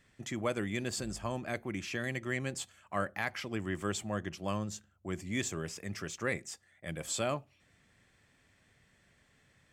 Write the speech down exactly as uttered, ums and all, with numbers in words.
into whether Unison's home equity sharing agreements are actually reverse mortgage loans with usurious interest rates, and if so,